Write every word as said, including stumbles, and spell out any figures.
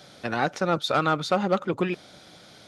انا قعدت انا بس انا بصراحه باكله كل